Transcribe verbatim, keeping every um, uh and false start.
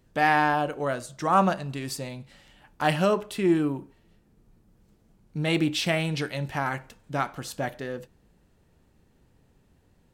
bad or as drama-inducing. I hope to maybe change or impact that perspective.